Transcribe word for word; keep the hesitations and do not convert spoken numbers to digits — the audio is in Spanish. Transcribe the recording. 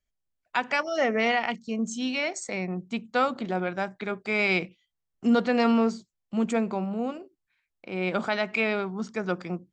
Acabo de ver a quién sigues en TikTok y la verdad creo que no tenemos mucho en común. Eh, ojalá que busques lo que